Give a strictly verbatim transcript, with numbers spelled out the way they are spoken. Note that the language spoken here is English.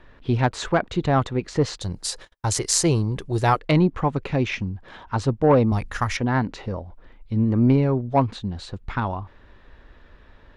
He had swept it out of existence, as it seemed, without any provocation, as a boy might crush an ant-hill, in the mere wantonness of power.